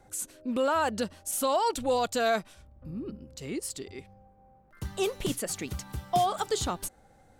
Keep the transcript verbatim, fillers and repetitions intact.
blood, salt water. Mmm, tasty. In Pizza Street, all of the shops